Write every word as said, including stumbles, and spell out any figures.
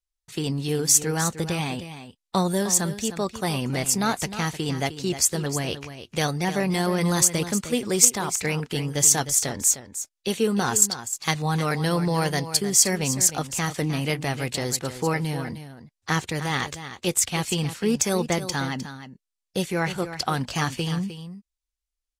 caffeine use throughout the day. Although some people claim it's not the caffeine that keeps them awake, they'll never know unless they completely stop drinking the substance. If you must, have one or no more than two servings of caffeinated beverages before noon. After that, it's caffeine-free till bedtime. If you're hooked on caffeine,